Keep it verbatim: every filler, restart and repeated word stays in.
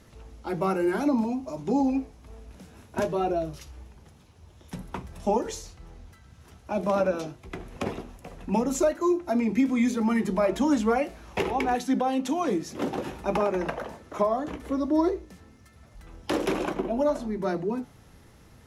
I bought an animal, a bull. I bought a horse. I bought a motorcycle. I mean, people use their money to buy toys, right? Well, I'm actually buying toys. I bought a car for the boy. And what else did we buy, boy?